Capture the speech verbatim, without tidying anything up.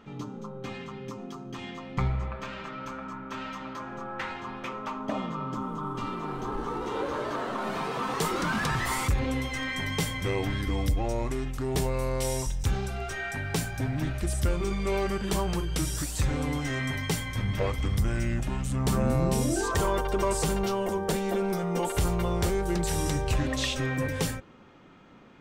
No, we don't wanna go out when we can spend the night at home with the cotillion. Invite the neighbors around, start the bus and all the beat, and then off from my living to the kitchen.